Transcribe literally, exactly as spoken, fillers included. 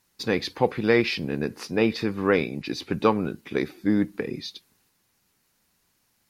The snake's population in its native range is predominantly food-based.